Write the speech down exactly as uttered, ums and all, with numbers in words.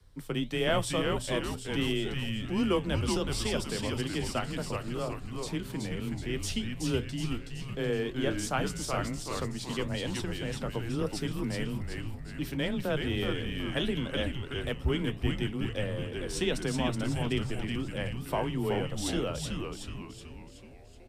Fordi det er jo sådan, at det udelukkende er baseret på seerstemmer, hvilke sange, der går videre til finalen. Det er ti ud af de øh, i alt seksten sange, som vi skal igennem her i anden semifinale, der går videre til finalen. I finalen der er det øh, halvdelen af, af pointene bliver delt ud af, af seerstemmer, og den anden halvdel bliver delt ud af fagjuryer, der sidder